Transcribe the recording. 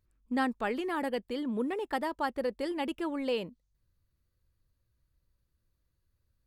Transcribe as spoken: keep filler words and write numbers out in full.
நான் பள்ளி நாடகத்தில் முன்னணி கதாபாத்திரத்தில் நடிக்க உள்ளேன்